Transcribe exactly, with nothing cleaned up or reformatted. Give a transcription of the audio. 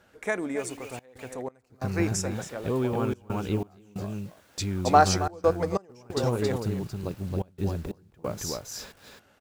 kerüli azokat a helyeket, ahol neki már régszerűen kellett. A másik oldalt meg nagyon sok olyan fél, hogy